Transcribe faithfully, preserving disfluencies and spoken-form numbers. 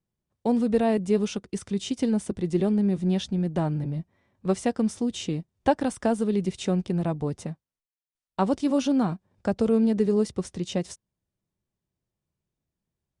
Он выбирает девушек исключительно с определенными внешними данными, во всяком случае, так рассказывали девчонки на работе. А вот его жена, которую мне довелось повстречать в